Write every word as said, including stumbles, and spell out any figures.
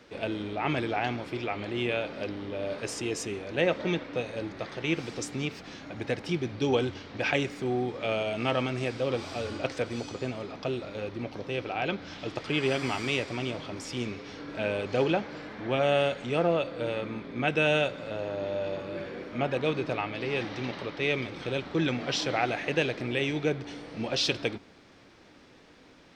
العمل العام وفي العملية السياسية لا يقوم التقرير بتصنيف بترتيب الدول بحيث نرى من هي الدولة الأكثر ديمقراطية أو الأقل ديمقراطية في العالم. التقرير يجمع مئة وثمانية وخمسين دولة ويرى مدى مدى جودة العملية الديمقراطية من خلال كل مؤشر على حدة، لكن لا يوجد مؤشر تجريبي.